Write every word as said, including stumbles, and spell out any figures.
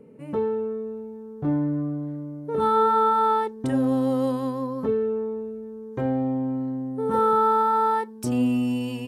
La, do, la, ti.